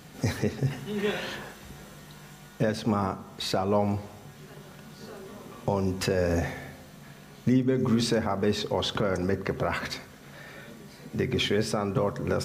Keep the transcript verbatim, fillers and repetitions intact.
Erstmal Shalom und äh, liebe Grüße habe ich aus Köln mitgebracht. Die Geschwister dort